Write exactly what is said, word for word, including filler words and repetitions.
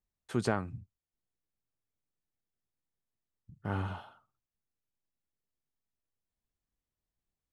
두 장. 아,